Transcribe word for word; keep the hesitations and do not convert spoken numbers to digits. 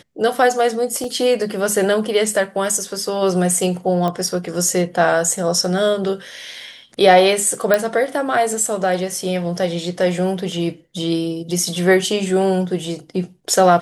Não faz mais muito sentido que você não queria estar com essas pessoas, mas sim com a pessoa que você tá se relacionando. E aí esse- começa a apertar mais a saudade, assim, a vontade de estar junto, de, de, de se divertir junto, de, de, sei lá,